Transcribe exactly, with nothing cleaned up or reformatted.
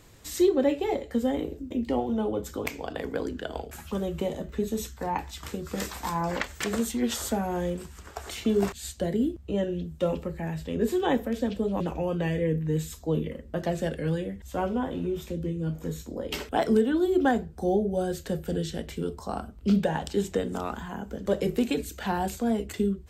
see what I get, because I, I don't know what's going on. I really don't. I'm gonna get a piece of scratch paper out. This is your sign to study and don't procrastinate. This is my first time pulling on an all-nighter this school year, like I said earlier, so I'm not used to being up this late. But literally my goal was to finish at two o'clock. That just did not happen. But if it gets past like two